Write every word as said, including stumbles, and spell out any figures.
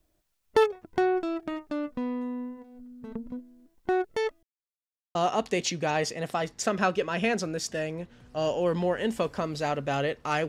Uh, update you guys, and if I somehow get my hands on this thing, uh, or more info comes out about it, I